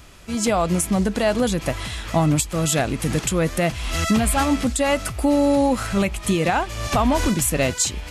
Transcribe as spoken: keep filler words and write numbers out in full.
odnosno da predlažete ono što želite da čujete. Na samom početku lektira, pa moglo bi se reći